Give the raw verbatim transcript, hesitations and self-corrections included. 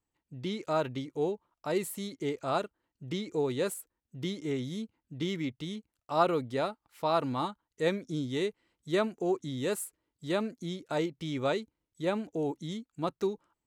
DRDO, ICAR, DoS, DAE, DVT, ಆರೋಗ್ಯ, pharma, MEA, MoES, MeitY, MoE ಮತ್ತು